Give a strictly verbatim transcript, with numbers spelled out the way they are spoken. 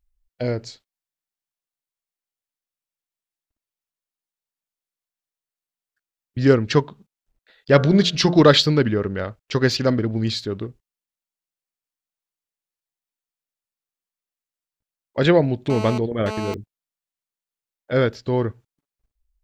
Evet. Biliyorum çok ya, bunun için çok uğraştığını da biliyorum ya. Çok eskiden beri bunu istiyordu. Acaba mutlu mu? Ben de onu merak ediyorum. Evet, doğru.